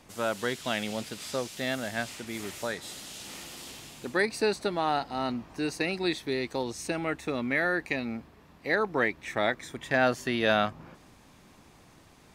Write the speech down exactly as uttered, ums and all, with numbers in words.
Uh, brake lining. Once it's soaked in, it has to be replaced. The brake system on, on this English vehicle is similar to American air brake trucks, which has the uh,